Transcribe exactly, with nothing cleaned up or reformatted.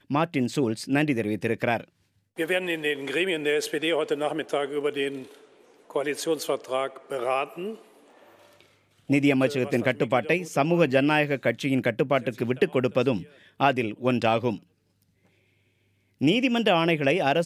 Martin சூல்ஸ் நன்றி தெரிவித்திருக்கிறார். Wir werden in den Gremien der S P D heute Nachmittag über den Koalitionsvertrag beraten. நிதியமைச்சகத்தின் கட்டுப்பாட்டை சமூக ஜனநாயக கட்சியின் கட்டுப்பாட்டுக்கு விட்டுக் கொடுப்பதும் அதில் ஒன்றாகும். நீதிமன்ற ஆணைகளை அரசு